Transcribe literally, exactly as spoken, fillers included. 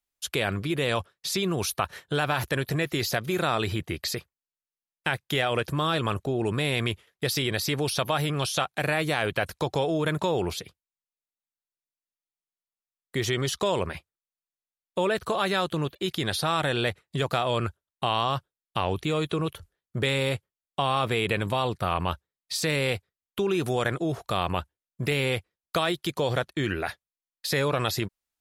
Skean video sinusta lävähtänyt netissä viraalihitiksi. Äkkiä olet maailman kuulu meemi ja siinä sivussa vahingossa räjäytät koko uuden koulusi. Kysymys kolme. Oletko ajautunut ikinä saarelle, joka on A. autioitunut, B. aaveiden valtaama, C. tulivuoren uhkaama, D. kaikki kohdat yllä, seurannasi